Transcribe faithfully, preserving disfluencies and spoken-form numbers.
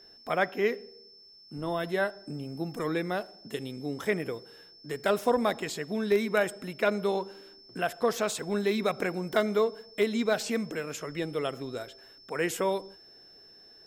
para que no haya ningún problema de ningún género. De tal forma que según le iba explicando las cosas, según le iba preguntando, él iba siempre resolviendo las dudas. Por eso